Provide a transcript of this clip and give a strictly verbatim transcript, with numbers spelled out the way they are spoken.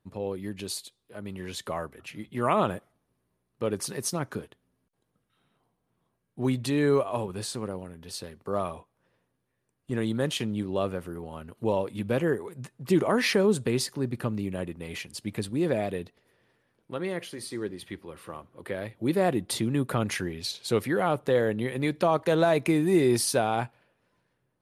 poll, you're just, I mean, you're just garbage. You're on it, but it's it's not good. We do, oh, this is what I wanted to say, bro. You know, you mentioned you love everyone. Well, you better, dude, our show's basically become the United Nations because we have added, let me actually see where these people are from, okay? We've added two new countries. So if you're out there and, you're, and you talk like this, uh,